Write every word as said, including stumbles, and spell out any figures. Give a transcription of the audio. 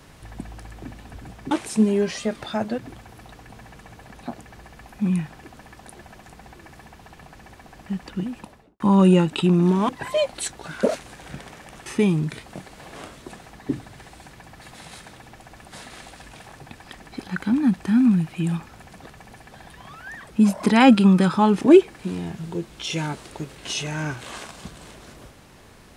Mocny już się pcha do... Nie. O, jaki mocny. Think. I feel like I'm not done with you. He's dragging the whole... Uy! Yeah, good job, good job.